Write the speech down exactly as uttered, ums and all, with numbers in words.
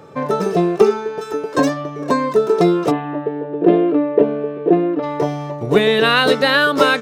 When I lay down my